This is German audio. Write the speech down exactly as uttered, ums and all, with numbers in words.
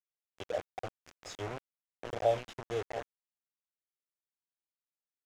die Organisation und räumliche Wirkung.